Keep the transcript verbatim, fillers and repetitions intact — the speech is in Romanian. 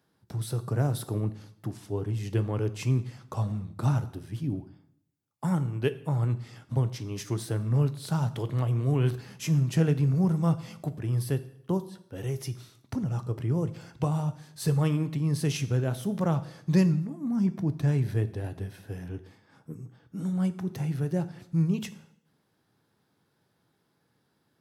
pus să crească un tufăriș de mărăcini ca un gard viu. An de an, măcinișul se înălța tot mai mult și în cele din urmă cuprinse toți pereții până la căpriori, ba, se mai întinse și pe deasupra, de nu mai puteai vedea de fel. Nu mai puteai vedea nici